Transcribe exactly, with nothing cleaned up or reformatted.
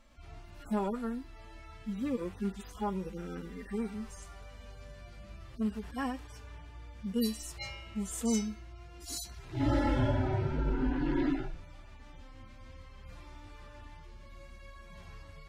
However, you can just call me the man of your dreams. And for that, this is Sin.